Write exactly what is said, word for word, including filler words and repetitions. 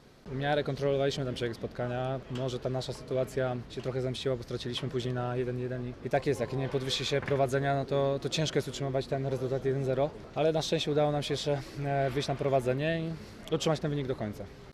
W miarę kontrolowaliśmy ten przebieg spotkania. Może ta nasza sytuacja się trochę zemściła, bo straciliśmy później na jeden jeden. I tak jest, jak nie podwyższy się prowadzenia, no to, to ciężko jest utrzymywać ten rezultat jeden zero. Ale na szczęście udało nam się jeszcze wyjść na prowadzenie i utrzymać ten wynik do końca.